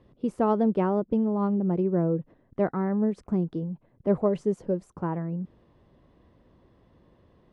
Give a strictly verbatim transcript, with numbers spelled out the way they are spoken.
He saw them galloping along the muddy road, their armors clanking, their horses' hoofs clattering.